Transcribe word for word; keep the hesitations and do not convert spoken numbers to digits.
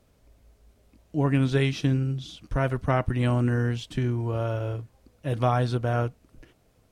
organizations, private property owners to uh, advise about